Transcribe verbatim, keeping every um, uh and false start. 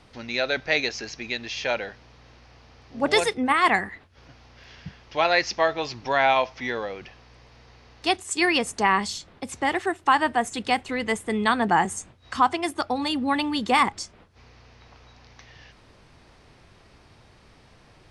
when the other Pegasus begin to shudder. What, what does it matter? Twilight Sparkle's brow furrowed. Get serious, Dash. It's better for five of us to get through this than none of us. Coughing is the only warning we get.